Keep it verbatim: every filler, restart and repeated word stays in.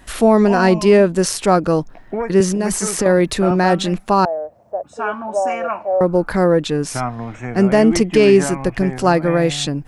form an idea of this struggle, it is necessary to imagine fire, terrible courages, and then to gaze at the conflagration.